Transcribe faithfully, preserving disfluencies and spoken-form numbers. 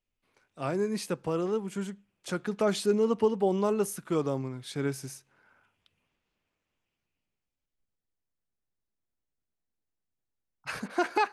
Aynen işte paralı bu çocuk çakıl taşlarını alıp alıp onlarla sıkıyor adamını şerefsiz.